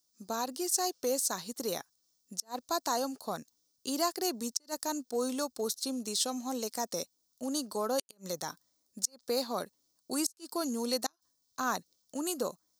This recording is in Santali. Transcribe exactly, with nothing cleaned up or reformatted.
ᱵᱟᱨᱜᱮᱥᱟᱭ ᱯᱮ ᱥᱟᱹᱦᱤᱛ ᱨᱮᱭᱟᱜ ᱡᱟᱨᱯᱟ ᱛᱟᱭᱚᱢ ᱠᱷᱚᱱ ᱤᱨᱟᱠ ᱨᱮ ᱵᱤᱪᱟᱹᱨ ᱟᱠᱟᱱ ᱯᱳᱭᱞᱳ ᱯᱚᱥᱪᱤᱢ ᱫᱤᱥᱚᱢ ᱦᱚᱲ ᱞᱮᱠᱟᱛᱮ ᱩᱱᱤ ᱜᱚᱲᱚᱭ ᱮᱢ ᱞᱮᱫᱟ ᱡᱮ ᱯᱮ ᱦᱚᱲ ᱩᱭᱤᱥᱠᱤ ᱠᱚ ᱧᱩ ᱞᱮᱫᱟ ᱟᱨ ᱩᱱᱤ ᱫᱚ